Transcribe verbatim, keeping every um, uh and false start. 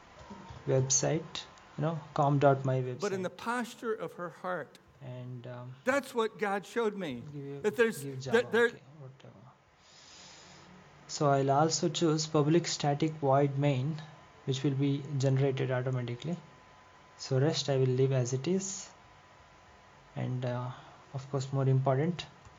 website, you know, com dot my website. But in the posture of her heart, and um, that's what God showed me. You, that there's that there. Okay, whatever. So I'll also choose public static void main, which will be generated automatically. So rest I will leave as it is, and uh, of course more important,